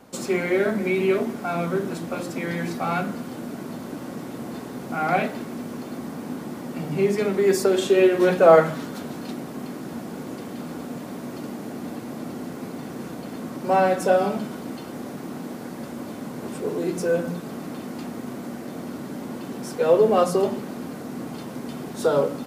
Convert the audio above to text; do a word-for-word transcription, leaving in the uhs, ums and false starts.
Posterior, medial, however, this posterior is fine. Alright. And he's going to be associated with our myotone, which will lead to skeletal muscle. So